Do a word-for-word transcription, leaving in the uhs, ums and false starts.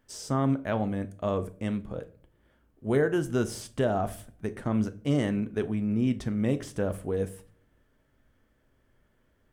some element of input. Where does the stuff that comes in that we need to make stuff with,